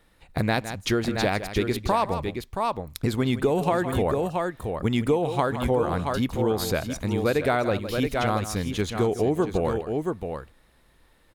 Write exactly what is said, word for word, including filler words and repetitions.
And that's and that's, Jersey and Jack's that's biggest Jersey problem. Jack's biggest problem is when you when go you hardcore. When you go hardcore. When you go hardcore on hardcore deep rule sets, and you let a guy like Keith Johnson just go overboard. overboard.